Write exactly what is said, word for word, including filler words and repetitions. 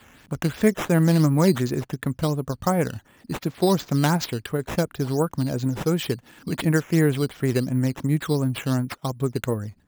But to fix their minimum wages is to compel the proprietor, is to force the master to accept his workman as an associate, which interferes with freedom and makes mutual insurance obligatory.